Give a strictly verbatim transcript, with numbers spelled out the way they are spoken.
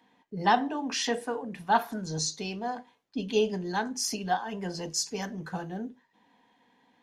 Landungsschiffe und Waffensysteme, die gegen Landziele eingesetzt werden können.